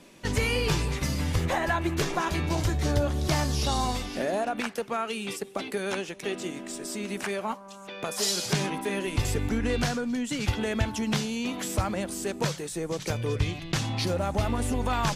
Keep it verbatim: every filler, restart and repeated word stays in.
Elle habite Paris pourvu que rien ne change. Elle habite Paris, c'est pas que je critique, c'est si différent. Passer le périphérique, c'est plus les mêmes musiques, les mêmes tuniques. Sa mère c'est pote et c'est votre catholique. Je la vois moins souvent